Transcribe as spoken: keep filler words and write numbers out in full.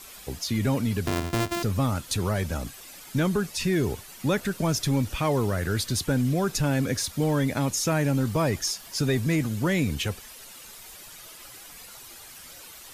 so you don't need to be a savant to ride them. Number two, Lectric wants to empower riders to spend more time exploring outside on their bikes, so they've made range a